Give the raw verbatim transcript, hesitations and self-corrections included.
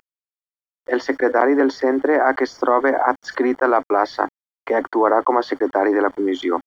El secretari del centre a què es trobe adscrit a la plaça, que actuarà com a secretari de la comissió.